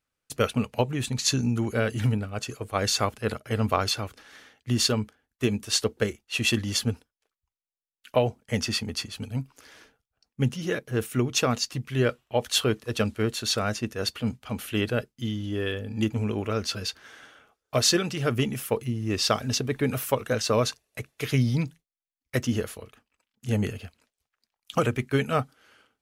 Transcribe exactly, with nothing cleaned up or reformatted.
spørgsmål om oplysningstiden. Nu er Illuminati og Weishaupt, eller Adam Weishaupt, ligesom dem, der står bag socialismen og antisemitismen. Ikke? Men de her uh, flowcharts, de bliver optrykt af John Birch Society i deres pamfletter i uh, nitten otteoghalvtreds. Og selvom de har vind for i uh, sejlene, så begynder folk altså også at grine af de her folk i Amerika. Og der begynder